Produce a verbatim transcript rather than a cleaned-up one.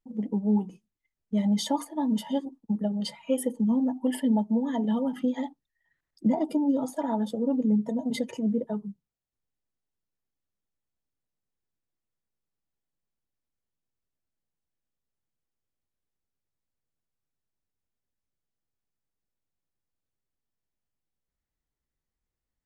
بالقبول. يعني الشخص لو مش حاسس لو مش حاسس ان هو مقبول في المجموعة اللي هو فيها، ده اكيد بيأثر على شعوره بالانتماء بشكل كبير قوي.